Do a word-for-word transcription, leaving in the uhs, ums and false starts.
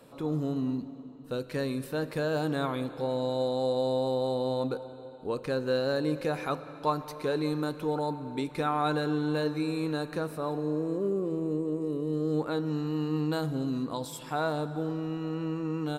فكيف كان عقاب وكذلك حقت كلمة ربك على الذين كفروا أنهم أصحاب النار